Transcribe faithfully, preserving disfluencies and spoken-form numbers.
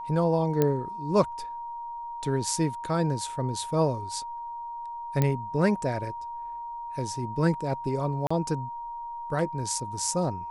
He no longer looked to receive kindness from his fellows, and he blinked at it as he blinked at the unwanted brightness of the sun.